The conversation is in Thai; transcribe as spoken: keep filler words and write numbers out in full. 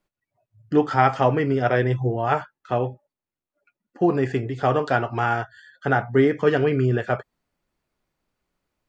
ลูกค้าเขาไม่มีอะไรในหัวเขาพูดในสิ่งที่เขาต้องการออกมาขนาดบรีฟเขายังไม่มีเลยครับ